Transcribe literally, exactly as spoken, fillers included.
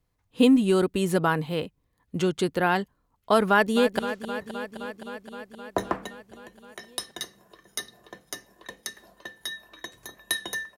ہند یورپی زبان ہے جو چترال اور وادئ